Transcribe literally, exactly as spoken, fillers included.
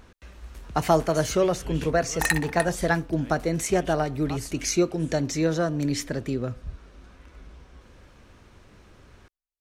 A falta d'això, les controvèrsies indicades seran competència de la jurisdicció contenciosa administrativa.